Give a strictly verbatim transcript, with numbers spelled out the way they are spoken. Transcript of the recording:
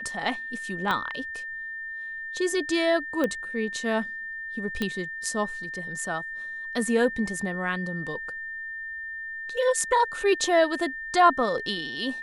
her, if you like. She's a dear good creature, he repeated softly to himself as he opened his memorandum book. Do you spell creature with a double E?